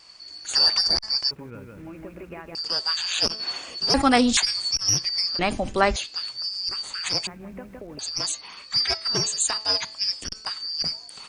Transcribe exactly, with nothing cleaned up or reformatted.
Muito obrigada. Quando a gente, né, complete muita coisa.